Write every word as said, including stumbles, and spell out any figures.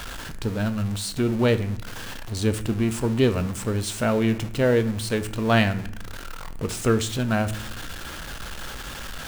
to them and stood waiting, as if to be forgiven for his failure to carry them safe to land. But Thurston, after